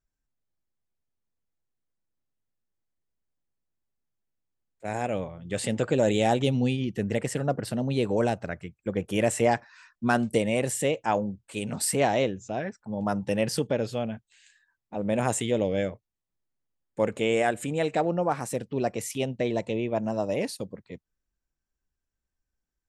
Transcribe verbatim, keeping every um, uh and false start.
Claro, yo siento que lo haría alguien muy, tendría que ser una persona muy ególatra, que lo que quiera sea mantenerse, aunque no sea él, ¿sabes? Como mantener su persona. Al menos así yo lo veo. Porque al fin y al cabo no vas a ser tú la que sienta y la que viva nada de eso, porque